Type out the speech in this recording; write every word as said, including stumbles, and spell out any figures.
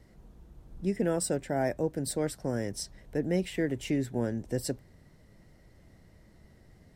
You can also try open source clients, but make sure to choose one that supports